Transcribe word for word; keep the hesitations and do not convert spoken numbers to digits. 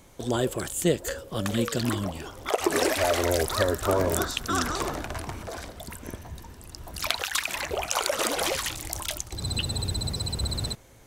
Life are thick on Lake Ammonia. Having a little territorial dispute.